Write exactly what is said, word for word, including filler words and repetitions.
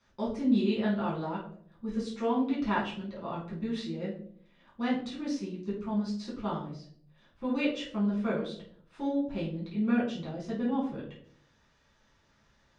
Ottigny and Arlac, with a strong detachment of arquebusiers, went to receive the promised supplies, for which from the first full payment in merchandise had been offered.